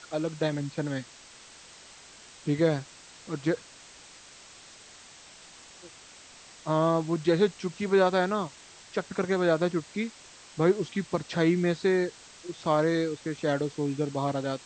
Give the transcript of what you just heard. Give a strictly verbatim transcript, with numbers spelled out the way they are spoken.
अलग डायमेंशन में, ठीक है। और ज हाँ, वो जैसे चुटकी बजाता है ना, चट करके बजाता है चुटकी, भाई उसकी परछाई में से सारे उसके शैडो सोल्जर बाहर आ जाते